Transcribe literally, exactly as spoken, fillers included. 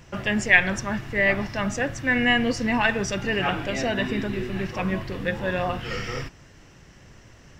Potensieren som har vært godt ansett, men nå som vi har rosa tredje data, så er det fint at vi får brukt dem i oktober for å